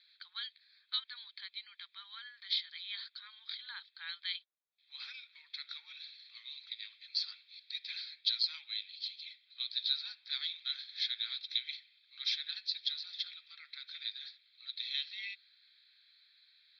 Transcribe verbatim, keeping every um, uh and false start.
کول او د معتادینو ډبول د شرعي احکامو خلاف کار دی. وهل او ټکول په عموم کې یو انسان دې ته جزا ویلی کېږي او د جزا تعیین به شریعت کوي. نو شریعت چې جزا چا لپاره ټاکلې ده نو د هغې